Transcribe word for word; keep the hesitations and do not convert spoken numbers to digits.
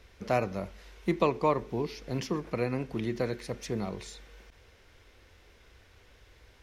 tarda, i pel Corpus ens sorprenen collites excepcionals.